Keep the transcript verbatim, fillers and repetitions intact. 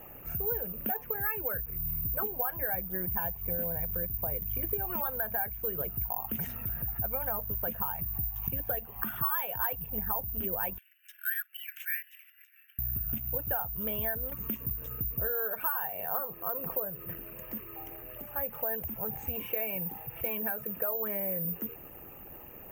Saloon. That's where I work. No wonder I grew attached to her when I first played. She's the only one that actually, like, talks. Everyone else was like, hi. She was like, hi, I can help you. I can... I'll be your friend. What's up, man? Er, hi, I'm, I'm Clint. Hi, Clint. Let's see Shane. Shane, how's it going?